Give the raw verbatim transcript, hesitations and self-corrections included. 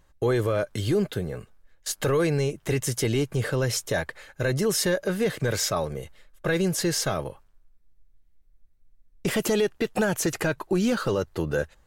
Ойва Юнтунен, стройный тридцатилетний холостяк, родился в Вехмерсалме, в провинции Саво. И хотя лет пятнадцать как уехал оттуда,